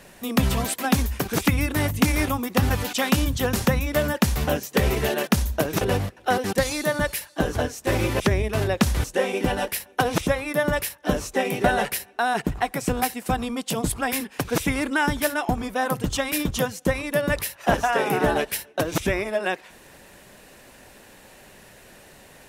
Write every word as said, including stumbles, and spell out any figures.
Niet met jou splein, gevier net hier om je dan te change. Als tijdelijk, als tijdelijk, als tijdelijk, als tijdelijk, als tijdelijk, als tijdelijk, als tijdelijk, als tijdelijk. Ik is een lijfje van die met jou splein, gevier naar jullie om je wereld te change. Als tijdelijk, als tijdelijk, als tijdelijk.